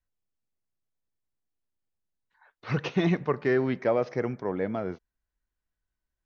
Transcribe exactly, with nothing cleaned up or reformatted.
¿Por qué? ¿Por qué ubicabas que era un problema?